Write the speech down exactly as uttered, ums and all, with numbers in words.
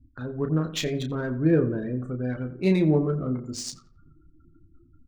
I would not change my real name for that of any woman under the sun.